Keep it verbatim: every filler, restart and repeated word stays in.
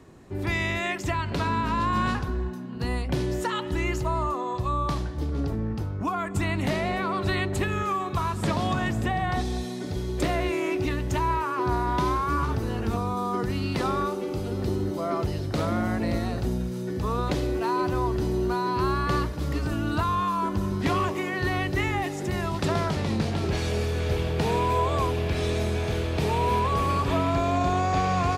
Fix that mind, they softly slow. Words in hymns into my soul instead. Take your time and hurry up. The world is burning, but I don't mind. 'Cause as long you're here, then it's still turning. Oh, oh, oh.